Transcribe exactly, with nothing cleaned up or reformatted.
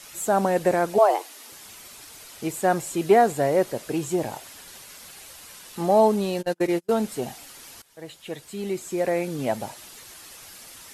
самое дорогое, и сам себя за это презирал. Молнии на горизонте расчертили серое небо.